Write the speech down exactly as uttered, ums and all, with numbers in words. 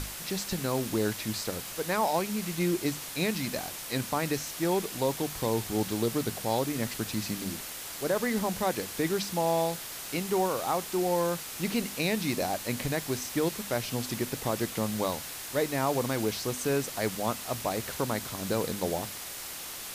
just to know where to start. But now all you need to do is Angie that and find a skilled local pro who will deliver the quality and expertise you need. Whatever your home project, big or small, indoor or outdoor, you can Angie that and connect with skilled professionals to get the project done well. Right now, one of my wish lists is I want a bike for my condo in Milwaukee.